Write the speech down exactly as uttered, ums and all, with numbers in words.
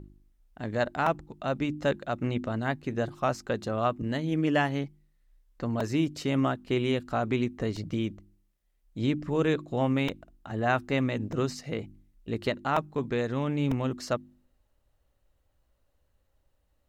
اگر آپ کو ابھی تک اپنی پناہ کی درخواست کا جواب نہیں ملا ہے تو مزید چھ ماہ کے لیے قابل تجدید۔ یہ پورے قومی علاقے میں درست ہے، لیکن آپ کو بیرونی ملک سب